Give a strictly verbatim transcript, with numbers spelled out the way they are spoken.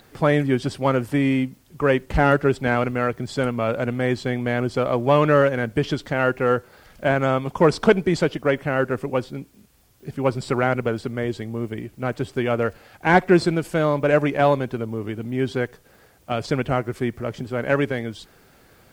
Plainview is just one of the great characters now in American cinema, an amazing man who's a, a loner, an ambitious character, and um, of course couldn't be such a great character if it wasn't if he wasn't surrounded by this amazing movie. Not just the other actors in the film, but every element of the movie, the music, uh, cinematography, production design, everything is